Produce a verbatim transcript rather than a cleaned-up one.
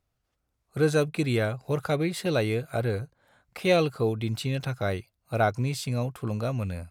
रोजाबगिरिया हरखाबै सोलायो आरो ख्यालखौ दिन्थिनो थाखाय रागनि सिङाव थुलुंगा मोनो।